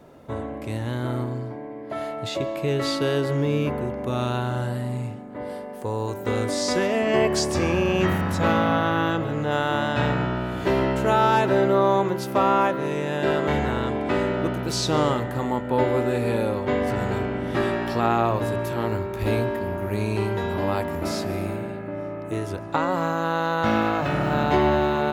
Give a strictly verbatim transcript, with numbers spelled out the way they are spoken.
Again, and she kisses me goodbye for the sixteenth time, and I'm driving home. It's five a.m. and I'm look at the sun come up over the hills, and the clouds are turning pink and green, and all I can see is I